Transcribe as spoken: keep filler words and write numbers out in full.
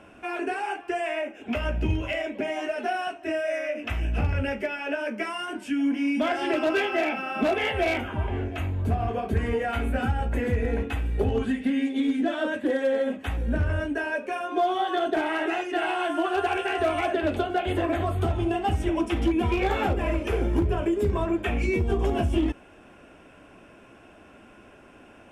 マジでごめんねごめんねパワープレイヤーだっておじきになってなんだか物足りない物足りないって分かってるそんだけで俺もスタミナなしおじきならない二人にまるでいいとこだし